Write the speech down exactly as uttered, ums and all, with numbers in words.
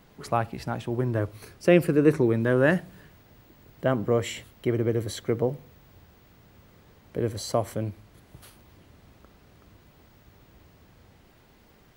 looks like it's an actual window. Same for the little window there. Damp brush, give it a bit of a scribble, bit of a soften.